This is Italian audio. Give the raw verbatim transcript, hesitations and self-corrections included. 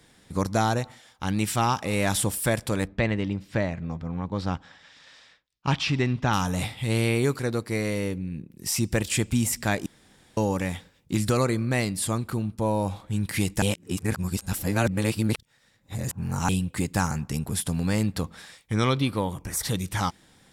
ricordare, anni fa, e ha sofferto le pene dell'inferno per una cosa accidentale, e io credo che si percepisca il dolore, il dolore immenso, anche un po' inquietante, inquietante in questo momento, e non lo dico per serietà,